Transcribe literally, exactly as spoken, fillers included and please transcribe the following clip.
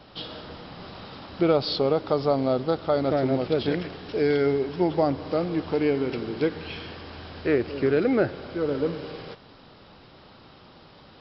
Biraz sonra kazanlarda kaynatılmak için e, bu banttan yukarıya verilecek. Evet, görelim mi? Görelim.